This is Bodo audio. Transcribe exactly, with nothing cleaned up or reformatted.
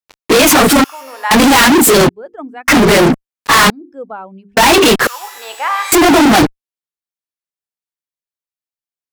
बे सावथुनखौ नुनानै आं जोबोद रंजाखांदों। आं गोबावनिफ्राय बेखौ नेगासिनो दंमोन।